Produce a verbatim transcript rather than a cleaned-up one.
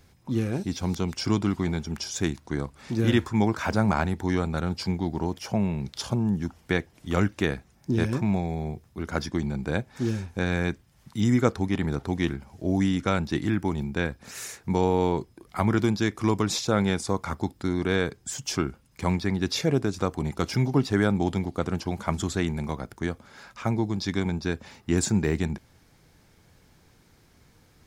예. 이 점점 줄어들고 있는 좀 추세에 있고요. 예. 일 위 품목을 가장 많이 보유한 나라는 중국으로 총 천육백십 개의 예. 품목을 가지고 있는데 예. 에, 이 위가 독일입니다. 독일. 오 위가 이제 일본인데 뭐 아무래도 이제 글로벌 시장에서 각국들의 수출 경쟁이 이제 치열해지다 보니까 중국을 제외한 모든 국가들은 조금 감소세에 있는 것 같고요. 한국은 지금 이제 육십사 개인데